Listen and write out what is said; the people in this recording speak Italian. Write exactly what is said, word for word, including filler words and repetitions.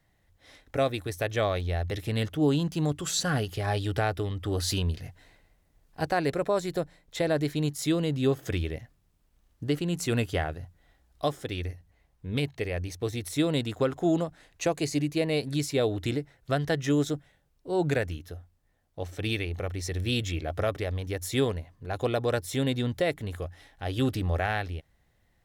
Provi questa gioia perché nel tuo intimo tu sai che hai aiutato un tuo simile. A tale proposito c'è la definizione di offrire. Definizione chiave. Offrire. Mettere a disposizione di qualcuno ciò che si ritiene gli sia utile, vantaggioso o gradito. Offrire i propri servigi, la propria mediazione, la collaborazione di un tecnico, aiuti morali,